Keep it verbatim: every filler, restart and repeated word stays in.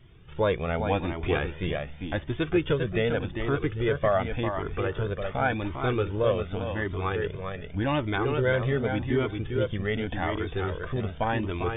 flight when I wasn't P I C. I specifically chose a day that was perfect V F R on paper, but I chose a time when the sun was low, so it was very blinding. We don't have mountains around here, but we do have some sneaky radio towers, and it was cool to find them with